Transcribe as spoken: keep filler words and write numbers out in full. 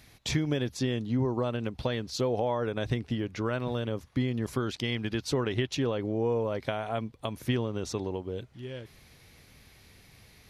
two minutes in, you were running and playing so hard, and I think the adrenaline of being your first game, did it sort of hit you like, whoa, like I, I'm I'm feeling this a little bit? Yeah.